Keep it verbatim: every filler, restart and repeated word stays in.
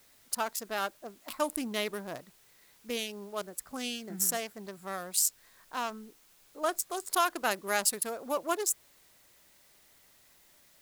talks about a healthy neighborhood being one that's clean and mm-hmm. safe and diverse. Um, let's let's talk about grassroots. What what is